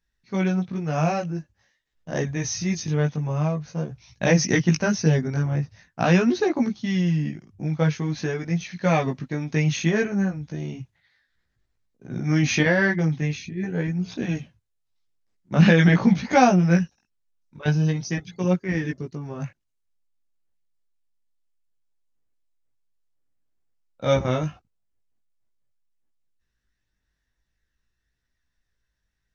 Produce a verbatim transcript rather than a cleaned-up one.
fica olhando pro nada, aí decide se ele vai tomar água, sabe? Aí é que ele tá cego, né? Mas aí eu não sei como que um cachorro cego identifica a água, porque não tem cheiro, né? Não tem, não enxerga, não tem cheiro, aí não sei. Mas é meio complicado, né? Mas a gente sempre coloca ele pra tomar. Aham.